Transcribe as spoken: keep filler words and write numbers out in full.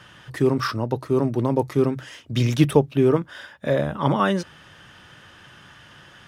Bakıyorum, şuna bakıyorum, buna bakıyorum, bilgi topluyorum. Ee, ama aynı